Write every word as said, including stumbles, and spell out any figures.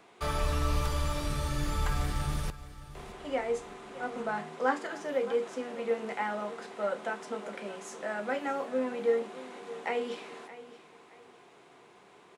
Hey guys, welcome back. Last episode I did seem to be doing the airlocks, but that's not the case. Uh, right now what we're going to be doing, I